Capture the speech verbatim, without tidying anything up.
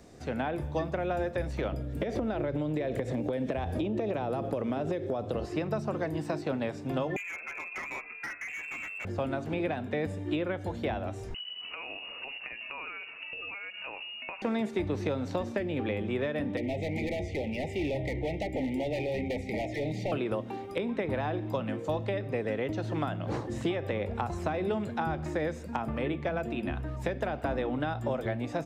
contra la detención. Es una red mundial que se encuentra integrada por más de cuatrocientas organizaciones no zonas migrantes y refugiadas. Es una institución sostenible, líder en temas de migración y asilo, que cuenta con un modelo de investigación sólido e integral con enfoque de derechos humanos. siete. Asylum Access América Latina. Se trata de una organización